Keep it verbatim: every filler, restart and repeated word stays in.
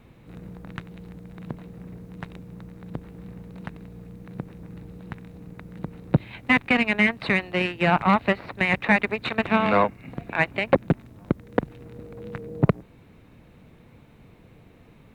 Not getting an answer in the uh, office. May I try to reach him at home? No. All right, thank you.